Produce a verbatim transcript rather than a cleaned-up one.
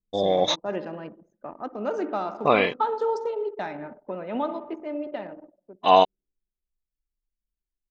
ああ。あるじゃないですか。あとなぜかそこはい。に環状線みたいな、この山手線みたいなのを作っああ。